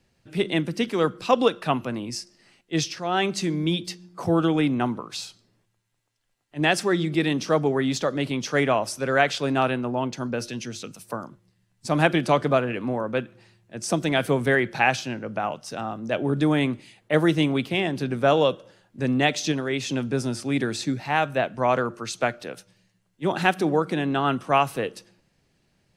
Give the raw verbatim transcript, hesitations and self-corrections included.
in particular public companies, is trying to meet quarterly numbers. And that's where you get in trouble, where you start making trade-offs that are actually not in the long-term best interest of the firm. So I'm happy to talk about it more, but it's something I feel very passionate about, um, that we're doing everything we can to develop the next generation of business leaders who have that broader perspective. You don't have to work in a nonprofit